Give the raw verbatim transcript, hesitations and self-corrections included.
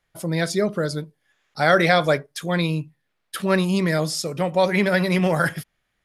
from the S E O president, I already have like twenty, twenty emails, so don't bother emailing anymore.